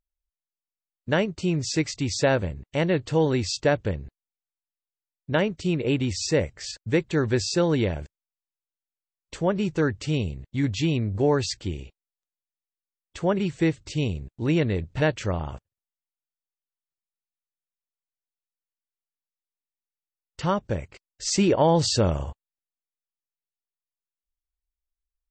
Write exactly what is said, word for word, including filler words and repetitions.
nineteen sixty-seven, Anatoly Stepan. nineteen eighty-six, Viktor Vassiliev. twenty thirteen, Eugene Gorsky. twenty fifteen, Leonid Petrov. Topic. See also: